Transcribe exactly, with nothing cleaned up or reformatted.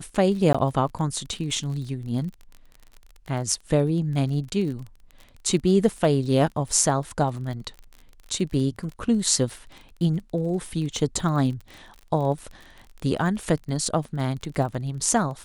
failure of our constitutional union, as very many do, to be the failure of self-government, to be conclusive in all future time of the unfitness of man to govern himself,